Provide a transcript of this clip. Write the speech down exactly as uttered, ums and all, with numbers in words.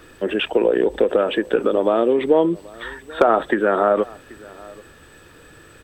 az iskolai oktatás itt ebben a városban. száztizenhárom